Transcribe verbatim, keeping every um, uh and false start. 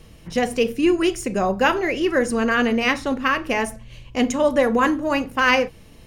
Just a few weeks ago, Governor Evers went on a national podcast and told their one point five